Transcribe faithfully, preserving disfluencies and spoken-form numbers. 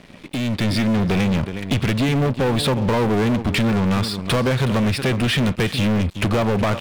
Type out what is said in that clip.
и интензивни отделения. И преди е имало по-висок брой обявени починали у нас. Това бяха дванайсет души на пети юни. Тогава обаче